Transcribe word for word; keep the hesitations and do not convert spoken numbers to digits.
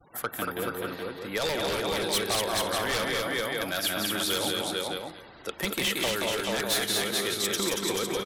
African wood. The yellow wood is Pau Rio, and that's from Brazil. The pinkish color is Mexico, is tulip wood.